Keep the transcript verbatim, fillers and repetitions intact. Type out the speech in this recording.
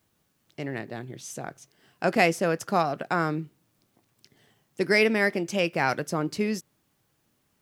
Internet down here sucks. Okay, so it's called um, The Great American Takeout. It's on Tuesday.